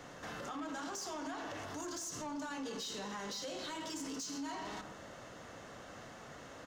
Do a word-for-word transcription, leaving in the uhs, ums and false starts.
Ama daha sonra burada spontan gelişiyor her şey. Herkesin içinden